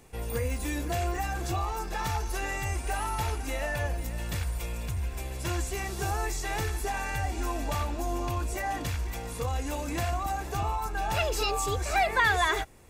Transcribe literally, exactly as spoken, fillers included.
汇聚能量冲到最高点，自信的身材勇往无前，所有愿望都能太神奇，太棒了！